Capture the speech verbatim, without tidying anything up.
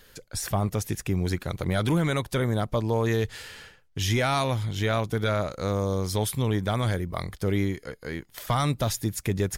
s fantastickými muzikantami. A druhé meno, ktoré mi napadlo, je žiaľ, žiaľ teda uh, zosnulý Dano Heriban, ktorý uh, fantastické detské